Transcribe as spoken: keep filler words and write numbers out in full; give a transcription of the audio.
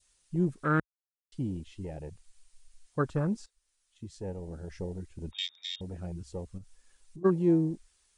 You've earned tea, she added. Hortense, she said over her shoulder to the table behind the sofa, will you...